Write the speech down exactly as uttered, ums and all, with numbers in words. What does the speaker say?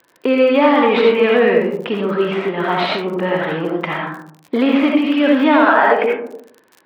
Il y a les généreux qui nourrissent leur haché au beurre et au thym, les épicuriens avec